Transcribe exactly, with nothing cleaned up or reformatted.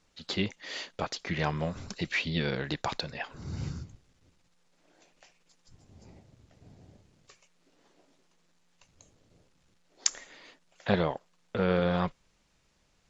particulièrement, et puis euh, les partenaires. Alors, euh, un